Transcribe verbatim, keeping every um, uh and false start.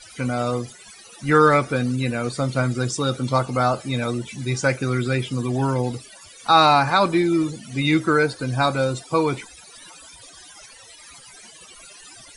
of Europe, and, you know, sometimes they slip and talk about, you know, the, the secularization of the world. Uh, how do the Eucharist and how does poetry